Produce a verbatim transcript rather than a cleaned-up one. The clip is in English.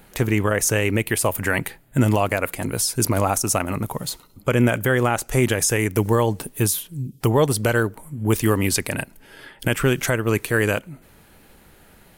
activity where I say, make yourself a drink, and then log out of Canvas is my last assignment on the course. But in that very last page, I say the world is the world is better with your music in it. And I try to really carry that